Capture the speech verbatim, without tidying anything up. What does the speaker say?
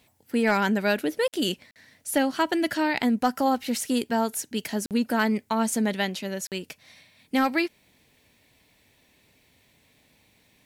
We are on the road with Mickey. So hop in the car and buckle up your seat belts because we've got an awesome adventure this week. Now, a brief